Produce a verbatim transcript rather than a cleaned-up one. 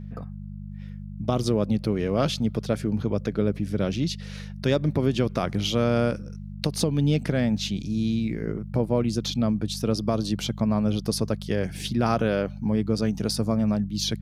Bardzo ładnie to ujęłaś, nie potrafiłbym chyba tego lepiej wyrazić. To ja bym powiedział tak, że to, co mnie kręci i powoli zaczynam być coraz bardziej przekonany, że to są takie filary mojego zainteresowania na najbliższe